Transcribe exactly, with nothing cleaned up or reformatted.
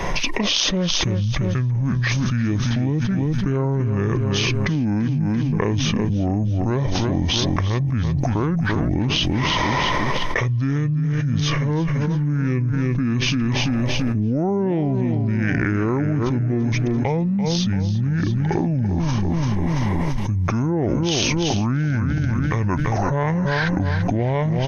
a second in which the athletic baronet stood, as it were, breathless and incredulous, and then his Herculean fist whirled in the air with the most unseemly oath. The girl screamed, and a crash of glass